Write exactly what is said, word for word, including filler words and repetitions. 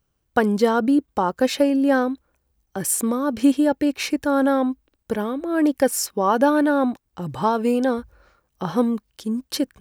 पञ्जाबीपाकशैल्याम् अस्माभिः अपेक्षितानां प्रामाणिकस्वादानाम् अभावेन अहं किञ्चित्